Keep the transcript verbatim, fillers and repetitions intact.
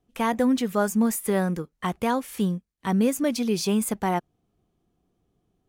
cada um de vós mostrando, até ao fim, a mesma diligência para